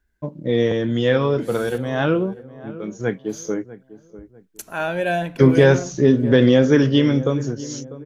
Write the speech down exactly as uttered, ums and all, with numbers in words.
eh, miedo de perderme algo, entonces aquí estoy. Ah, mira, qué ¿Tú qué bueno. has, eh, venías del gym entonces?